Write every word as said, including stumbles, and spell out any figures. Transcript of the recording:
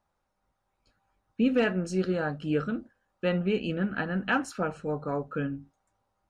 Wie werden Sie reagieren, wenn wir Ihnen einen Ernstfall vorgaukeln?